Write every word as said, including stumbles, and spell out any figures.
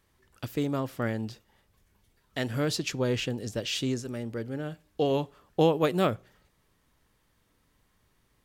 a female friend, and her situation is that she is the main breadwinner, or or wait, no.